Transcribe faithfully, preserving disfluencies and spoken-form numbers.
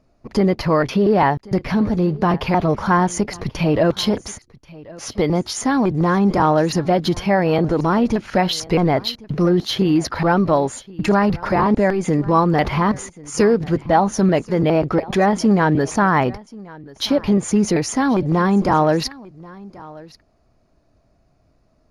Tuna tortilla, accompanied by Kettle Classics potato chips. Spinach salad nine dollars. A vegetarian delight of fresh spinach, blue cheese crumbles, dried cranberries and walnut halves, served with balsamic vinaigrette dressing on the side. Chicken Caesar salad nine dollars.